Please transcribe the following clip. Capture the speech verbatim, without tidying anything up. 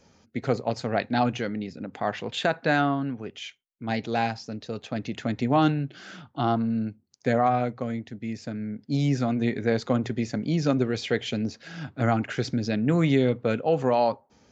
because also right now Germany is in a partial shutdown, which might last until twenty twenty-one. Um, there are going to be some ease on the there's going to be some ease on the restrictions around Christmas and New Year, but overall,